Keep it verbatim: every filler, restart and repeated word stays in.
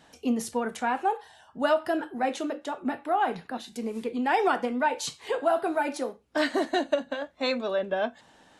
in the sport of triathlon. Welcome, Rachel McBride. Gosh, I didn't even get your name right then, Rach. Welcome, Rachel. Hey, Belinda.